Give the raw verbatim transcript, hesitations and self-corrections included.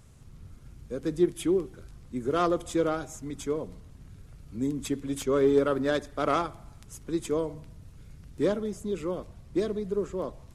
Эта девчурка играла вчера с мячом, нынче плечо ей равнять пора с плечом. Первый снежок, первый дружок,